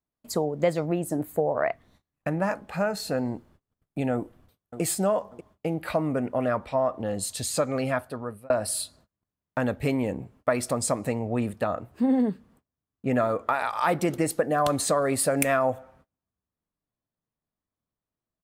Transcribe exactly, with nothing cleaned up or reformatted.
or there's a reason for it. And that person, you know, it's not incumbent on our partners to suddenly have to reverse an opinion based on something we've done. You know, I, I did this, but now I'm sorry, so now